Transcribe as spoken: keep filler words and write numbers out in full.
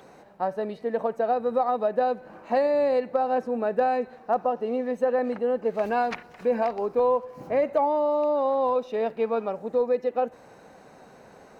עשה משתה לכל צריו ועבדיו, חיל פרס ומדי, הפרטמים ושרי מדינות לפניו, בהראותו את עושר כבוד מלכותו ואת שחר